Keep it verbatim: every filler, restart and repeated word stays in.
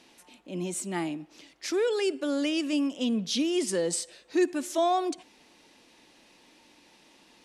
in his name. Truly believing in Jesus, who performed